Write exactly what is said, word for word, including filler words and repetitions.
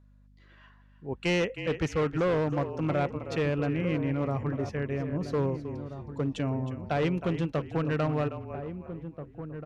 ఒకే ఎపిసోడ్లో మొత్తం ర్యాప్ చేయాలని నేను రాహుల్ డిసైడ్ అయ్యాము. సో కొంచెం టైం కొంచెం తక్కువ ఉండడం వల్ల టైం కొంచెం తక్కువ ఉండడం